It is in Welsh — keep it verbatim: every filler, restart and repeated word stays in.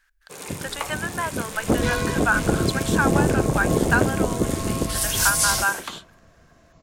Dydw i ddim yn meddwl mai dyna'r cyfan achos mae llawer o'r gwaith dal ar ôl i wneud yn y rhan arall.